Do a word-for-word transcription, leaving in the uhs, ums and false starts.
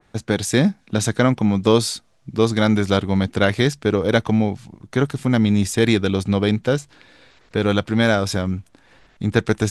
Disperse, la sacaron como dos, dos grandes largometrajes, pero era como, creo que fue una miniserie de los noventas, pero la primera, o sea, interpretación